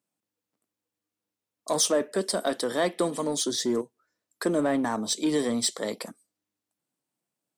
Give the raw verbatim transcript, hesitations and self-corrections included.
Als wij putten uit de rijkdom van onze ziel, kunnen wij namens iedereen spreken.